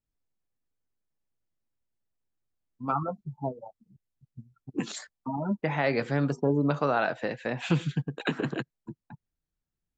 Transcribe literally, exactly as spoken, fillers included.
ما عملتش حاجة. ما عملتش حاجة فاهم، بس لازم اخد على قفاه فاهم.